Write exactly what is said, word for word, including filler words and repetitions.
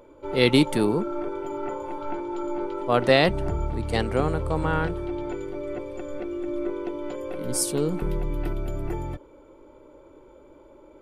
A D two. For that we can run a command install